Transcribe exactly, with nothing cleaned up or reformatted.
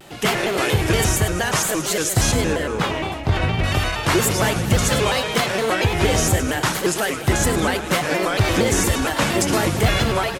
That like this and that's some just chillin'. It's like this and like that and like this and that. It's like this and like that and like this and that. It's like that and like